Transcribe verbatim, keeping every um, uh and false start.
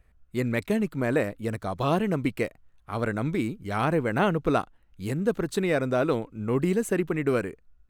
என் mechanic மேல எனக்கு அபார நம்பிக்கை. அவர நம்பி யாரை வேணா அனுப்பலாம், எந்த பிரச்சனையா இருந்தாலும் நொடியில சரி பண்ணிடுவாரு.